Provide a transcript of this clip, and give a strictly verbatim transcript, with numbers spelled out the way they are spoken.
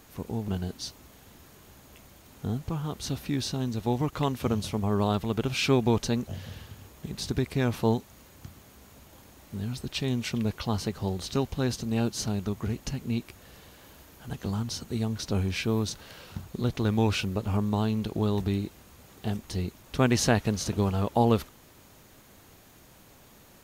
for all minutes. And perhaps a few signs of overconfidence from her rival, a bit of showboating. Needs to be careful. And there's the change from the classic hold, still placed on the outside though, great technique. And a glance at the youngster who shows little emotion, but her mind will be empty. twenty seconds to go now. Olive